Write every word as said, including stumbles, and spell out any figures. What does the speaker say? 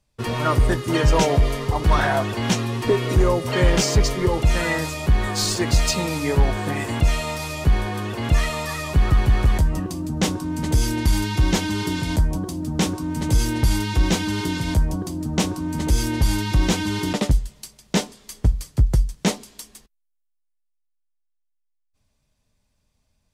when I'm fifty years old, I'm gonna have fifty year old fans, sixty year old fans, sixteen year old fans.